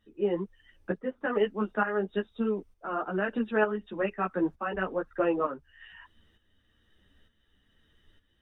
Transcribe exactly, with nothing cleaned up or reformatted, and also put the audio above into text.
in. But this time it was sirens just to uh, alert Israelis to wake up and find out what's going on.